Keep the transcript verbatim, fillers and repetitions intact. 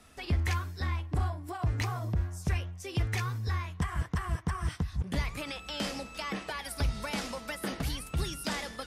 So you don't like whoa whoa whoa, straight to you don't like ah ah ah. Black pen and aim, got bodies like Rambo. Rest in peace, please light up a